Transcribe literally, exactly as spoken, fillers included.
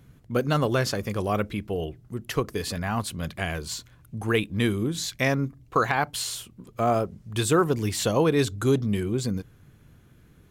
But nonetheless, I think a lot of people took this announcement as great news, and perhaps uh, deservedly so. It is good news in the